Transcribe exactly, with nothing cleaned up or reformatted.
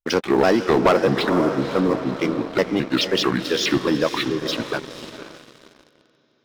Posa treball que guarda en amb el contingut tècnic d'especialització de llocs de ciutat.